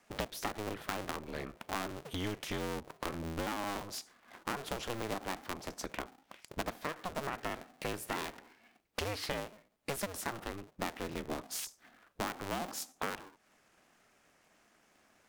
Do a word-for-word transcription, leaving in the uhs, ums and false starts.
tips that you will find online on YouTube, on blogs, on social media platforms, et cetera. But the fact of the matter is that cliche isn't something that really works. What works are